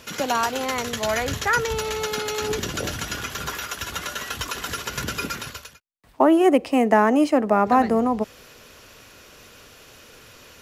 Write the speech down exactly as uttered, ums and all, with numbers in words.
चला रहे हैं and water is coming। और ये देखें दानिश और बाबा दोनों